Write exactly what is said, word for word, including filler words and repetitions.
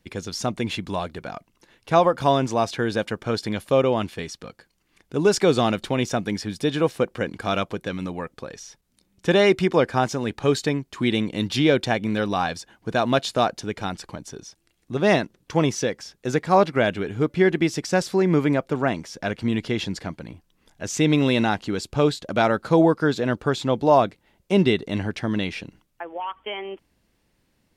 because of something she blogged about. Calvert Collins lost hers after posting a photo on Facebook. The list goes on of twenty-somethings whose digital footprint caught up with them in the workplace. Today, people are constantly posting, tweeting, and geotagging their lives without much thought to the consequences. Levant, twenty-six, is a college graduate who appeared to be successfully moving up the ranks at a communications company. A seemingly innocuous post about her coworkers in her personal blog ended in her termination. I walked in